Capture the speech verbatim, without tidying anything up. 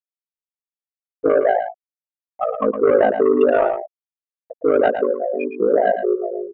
tôi là tôi là tôi tôi là tôi tôi là tôi